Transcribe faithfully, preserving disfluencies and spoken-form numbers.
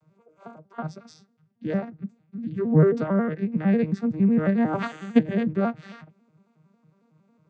uh, process. Yeah, your words are igniting something in me right now. and uh,